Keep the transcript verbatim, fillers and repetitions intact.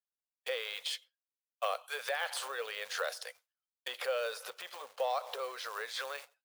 page, uh, that's really interesting because the people who bought Doge originally,